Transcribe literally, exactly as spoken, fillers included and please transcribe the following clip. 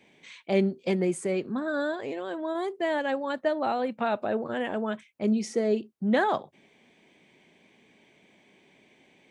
And, and they say, Ma, you know, I want that. I want that lollipop. I want it. I want, and you say, no.